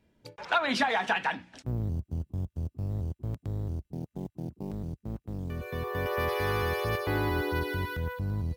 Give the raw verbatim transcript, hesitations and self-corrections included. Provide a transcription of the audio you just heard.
等一下呀，站站。